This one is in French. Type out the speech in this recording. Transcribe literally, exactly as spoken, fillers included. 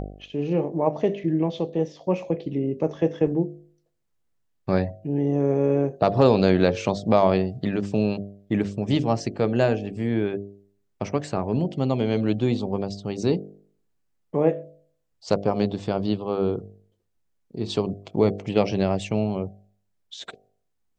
Je te jure. Bon, après, tu le lances sur P S trois, je crois qu'il est pas très très beau. Ouais. Mais euh, Après, on a eu la chance. Bah, ouais, ils le font, ils le font vivre, hein. C'est comme là, j'ai vu. euh, enfin, je crois que ça remonte maintenant, mais même le deux ils ont remasterisé. ouais, Ça permet de faire vivre euh, et sur ouais, plusieurs générations. euh,